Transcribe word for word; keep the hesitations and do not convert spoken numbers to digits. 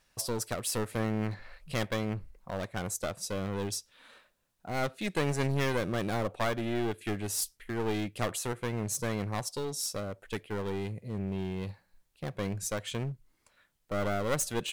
hostels, couch surfing, camping, all that kind of stuff. So there's a few things in here that might not apply to you if you're just purely couch surfing and staying in hostels, uh, particularly in the camping section. But uh, the rest of it